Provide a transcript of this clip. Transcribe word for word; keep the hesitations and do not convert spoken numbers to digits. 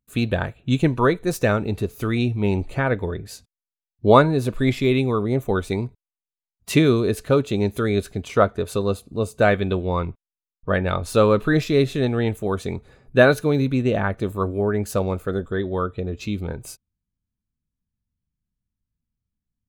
feedback, you can break this down into three main categories. One is appreciating or reinforcing, two is coaching, and three is constructive. So let's let's dive into one right now. So appreciation and reinforcing, that is going to be the act of rewarding someone for their great work and achievements.